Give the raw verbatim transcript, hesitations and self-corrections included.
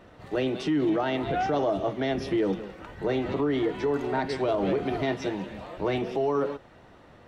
Lane two, Ryan Petrella of Mansfield. Lane three, Jordan Maxwell, Whitman Hanson. Lane four,